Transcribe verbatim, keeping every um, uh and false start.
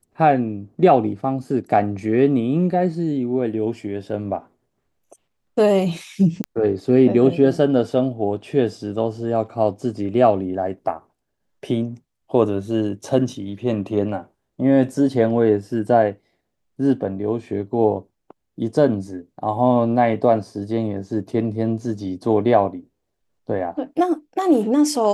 和料理方式，感觉你应该是一位留学生吧？对，对，所以留对对对，学生的生活确实都是要靠自己料理来打拼，或者是撑起一片天呐。因为之前我也是在日本留学过一阵子，然后那一段时间也是天天自己做料理。对啊。那那你那时候